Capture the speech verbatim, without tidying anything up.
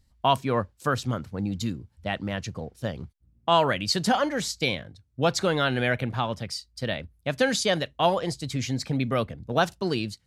off your first month when you do that magical thing. Alrighty, so to understand what's going on in American politics today, you have to understand that all institutions can be broken. The left believes